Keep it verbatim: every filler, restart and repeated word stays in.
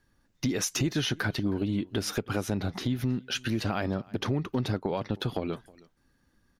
Die ästhetische Kategorie des Repräsentativen spielte eine betont untergeordnete Rolle.